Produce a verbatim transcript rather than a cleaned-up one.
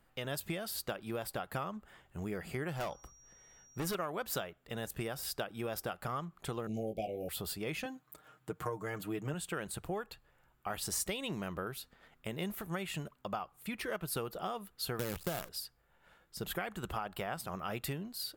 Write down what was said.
N S P S dot U S dot com, and we are here to help. Visit our website, N S P S dot U S dot com, to learn more about our association, the programs we administer and support, our sustaining members, and information about future episodes of Surveyor Says. Subscribe to the podcast on iTunes,